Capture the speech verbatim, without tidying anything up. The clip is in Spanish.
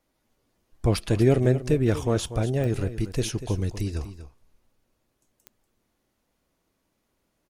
Posteriormente viajó a España y repite su cometido.